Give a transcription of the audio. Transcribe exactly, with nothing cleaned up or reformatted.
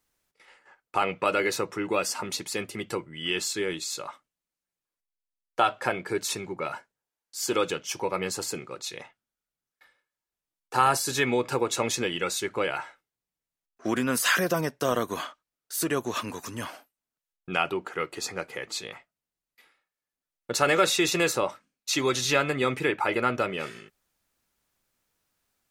방바닥에서 불과 삼십 센티미터 위에 쓰여 있어. 딱한 그 친구가 쓰러져 죽어가면서 쓴 거지. 다 쓰지 못하고 정신을 잃었을 거야. 우리는 살해당했다라고 쓰려고 한 거군요. 나도 그렇게 생각했지. 자네가 시신에서 지워지지 않는 연필을 발견한다면